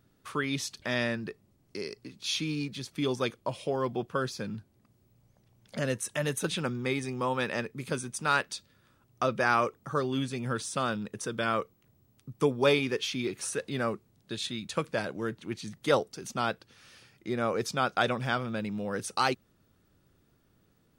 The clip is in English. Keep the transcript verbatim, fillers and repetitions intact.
priest, and it, she just feels like a horrible person. And it's and it's such an amazing moment, and because it's not about her losing her son, it's about the way that she, you know, that she took that, where which is guilt. It's not, you know, it's not I don't have him anymore. It's I.